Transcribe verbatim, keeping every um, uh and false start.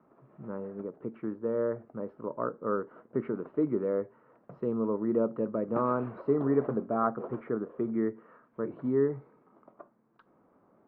Nice, we got pictures there. Nice little art, or picture of the figure there. Same little read up, Dead by Dawn. Same read up in the back, a picture of the figure right here.